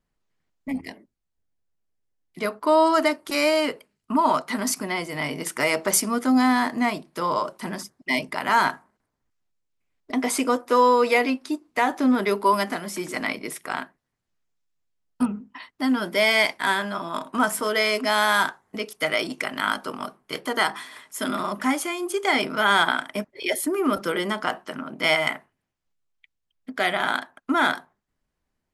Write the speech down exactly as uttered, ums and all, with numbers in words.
なんか、旅行だけも楽しくないじゃないですか。やっぱ仕事がないと楽しくないから、なんか仕事をやりきった後の旅行が楽しいじゃないですか。うん。なので、あの、まあ、それができたらいいかなと思って。ただ、その会社員時代は、やっぱり休みも取れなかったので、だから、まあ、